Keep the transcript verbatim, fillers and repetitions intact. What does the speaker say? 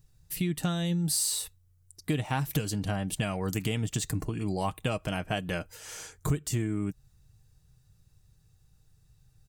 a few times, a good half dozen times now, where the game is just completely locked up and I've had to quit to